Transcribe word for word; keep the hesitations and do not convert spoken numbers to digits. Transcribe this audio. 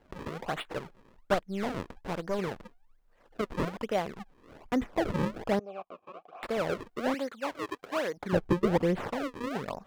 touched them, but no Patagonia. They paused again, and Fulton, standing at the foot of the stairs, wondered what was occurred to make the visitors so real.